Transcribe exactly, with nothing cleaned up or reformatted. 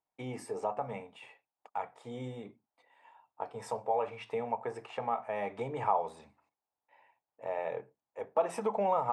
Isso, exatamente. Aqui, aqui em São Paulo a gente tem uma coisa que chama é, Game House. É, é parecido com Lan